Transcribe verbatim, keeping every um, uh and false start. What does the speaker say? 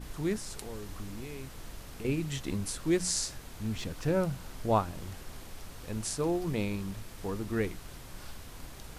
Swiss or Gruyere, aged in Swiss Neuchâtel wine, and so named for the grape.